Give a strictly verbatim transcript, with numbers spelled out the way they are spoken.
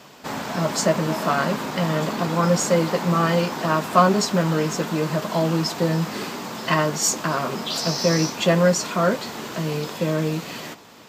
of seventy-five, and I want to say that my uh, fondest memories of you have always been as um, a very generous heart, a very